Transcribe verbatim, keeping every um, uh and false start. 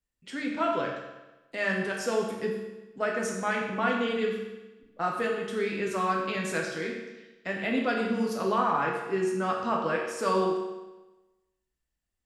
tree public. And so if, if like I said, my, my native uh, family tree is on Ancestry, and anybody who's alive is not public. So